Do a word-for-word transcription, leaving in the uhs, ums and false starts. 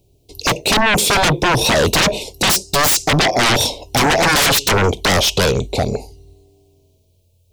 Erkennen viele Buchhalter, dass dies aber auch eine Erleichterung darstellen kann.